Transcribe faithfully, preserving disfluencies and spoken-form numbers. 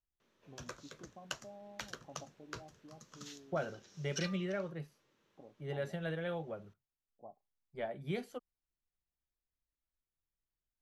Municipio Pampa, ¿cuántas peleas hace? cuatro. De pre-militar hago tres. tres. Y de elevación lateral hago cuatro. cuatro. Ya, y eso